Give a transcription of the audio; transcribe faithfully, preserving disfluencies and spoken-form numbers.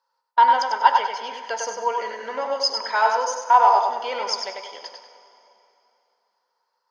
Anders beim Adjektiv, das sowohl in Numerus und Kasus, aber auch im Genus flektiert.